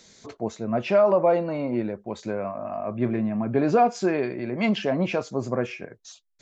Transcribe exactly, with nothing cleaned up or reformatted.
после начала войны или после объявления мобилизации, или меньше, они сейчас возвращаются.